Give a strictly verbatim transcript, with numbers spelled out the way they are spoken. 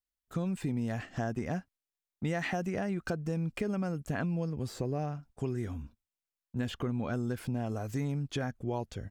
كن في مياه هادئة. مياه هادئة يقدم كلمة للتأمل والصلاة كل يوم. نشكر مؤلفنا العظيم جاك والتر